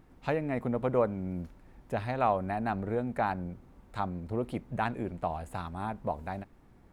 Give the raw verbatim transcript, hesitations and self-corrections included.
ถ้ายังไงคุณนพดลจะให้เราแนะนำเรื่องการทำธุรกิจด้านอื่นต่อสามารถบอกได้นะ